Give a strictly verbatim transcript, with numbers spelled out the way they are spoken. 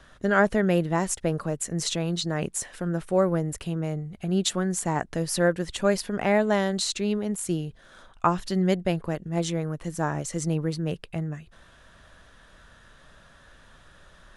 Then Arthur made vast banquets, and strange knights from the four winds came in, and each one sat, though served with choice from air, land, stream, and sea, often mid-banquet, measuring with his eyes his neighbour's make and might.